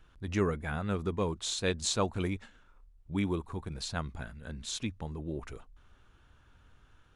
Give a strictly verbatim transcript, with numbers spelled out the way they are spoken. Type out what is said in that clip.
The juragan of the boat said sulkily, "We will cook in the sampan and sleep on the water."